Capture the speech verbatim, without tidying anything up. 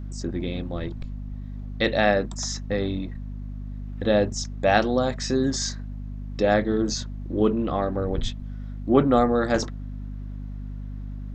to the game. Like, it adds a it adds battle axes, daggers, wooden armor, which wooden armor has